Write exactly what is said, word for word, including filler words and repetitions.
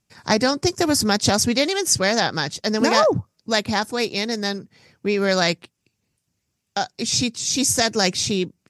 I don't think there was much else. We didn't even swear that much. And then we no. got like halfway in and then we were like, uh, she, she said like she,